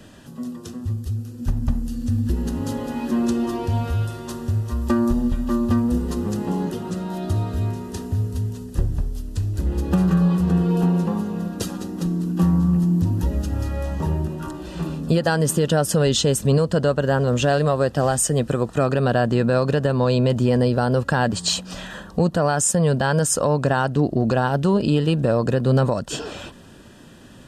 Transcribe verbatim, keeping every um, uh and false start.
jedanaest je časova i šest minuta. Dobar dan vam želim. Ovo je talasanje prvog programa Radio Beograda. Moje ime je Dijana Ivanov-Kadić. U talasanju danas o gradu u gradu ili Beogradu na vodi.